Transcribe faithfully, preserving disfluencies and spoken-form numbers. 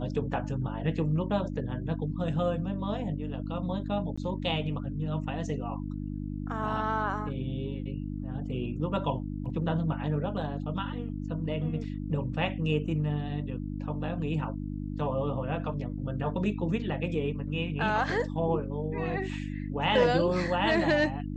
ờ, trung tâm thương mại. Nói chung lúc đó tình hình nó cũng hơi hơi mới mới, hình như là có mới có một số ca nhưng mà hình như không phải ở Sài Gòn. Đó, À, thì đó, thì lúc đó còn trung tâm thương mại rồi rất là thoải mái, ừ, xong đang ừ, đùng phát nghe tin ờ, được thông báo nghỉ học. Trời ơi hồi đó công nhận mình đâu có biết Covid là cái gì, mình nghe nghỉ học ờ. là thôi ôi quá là Tưởng vui, quá là